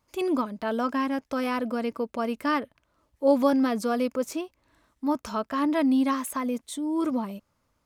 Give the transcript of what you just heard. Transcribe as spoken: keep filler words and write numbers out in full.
तिन घन्टा लगाएर तयार गरेको परिकार ओभनमा जलेपछि म थकान र निराशाले चुर भएँ।